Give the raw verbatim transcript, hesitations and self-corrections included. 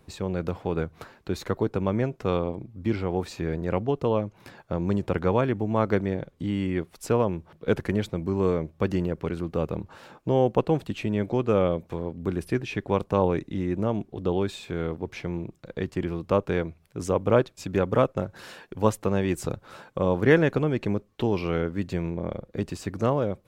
комиссионные доходы. То есть в какой-то момент биржа вовсе не работала, мы не торговали бумагами, и в целом это, конечно, было падение по результатам. Но потом в течение года были следующие кварталы, и нам удалось, в общем, эти результаты забрать себе обратно, восстановиться. В реальной экономике мы тоже видим эти сигналы,